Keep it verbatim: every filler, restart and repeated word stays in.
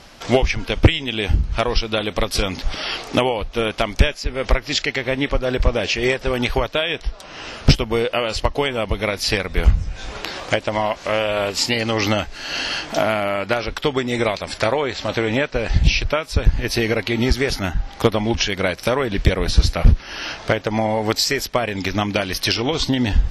в общем-то, приняли, хороший дали процент. Вот, там пять, практически как они подали подачи. И этого не хватает, чтобы спокойно обыграть Сербию. Поэтому э, с ней нужно, э, даже кто бы ни играл, там второй, смотрю, нет, считаться, эти игроки, неизвестно, кто там лучше играет, второй или первый состав. Поэтому вот все спарринги нам дались тяжело с ними.